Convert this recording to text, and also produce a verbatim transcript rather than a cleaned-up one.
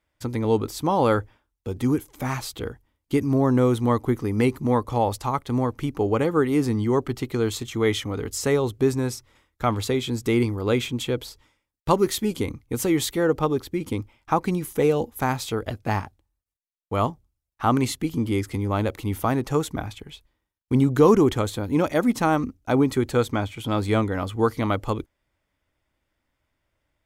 something a little bit smaller, but do it faster. Get more no's more quickly, make more calls, talk to more people, whatever it is in your particular situation, whether it's sales, business, conversations, dating, relationships, public speaking. Let's say you're scared of public speaking. How can you fail faster at that? Well, how many speaking gigs can you line up? Can you find a Toastmasters? When you go to a Toastmasters, you know, every time I went to a Toastmasters when I was younger and I was working on my public